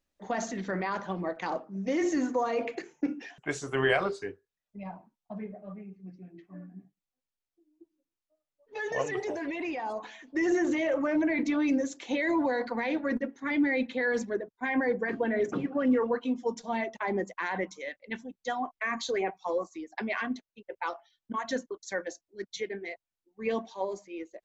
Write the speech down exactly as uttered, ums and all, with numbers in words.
requested for math homework out. This is like... This is the reality. Yeah, I'll be, I'll be with you in twenty minutes. Listen to the video. This is it. Women are doing this care work, right? We're the primary carers, we're the primary breadwinners. Even when you're working full time, it's additive. And if we don't actually have policies, I mean, I'm talking about not just lip service, legitimate, real policies